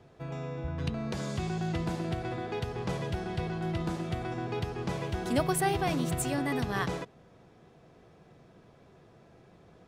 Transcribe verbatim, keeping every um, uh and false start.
キノコ栽培に必要なのは